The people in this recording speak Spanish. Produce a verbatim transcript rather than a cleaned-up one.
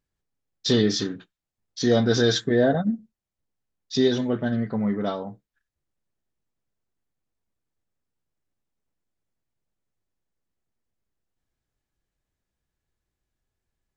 Sí, sí. Si donde se descuidaran, sí es un golpe anímico muy bravo.